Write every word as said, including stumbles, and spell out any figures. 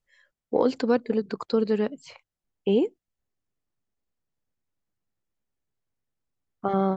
وقلت برضو للدكتور دلوقتي. ايه. اه.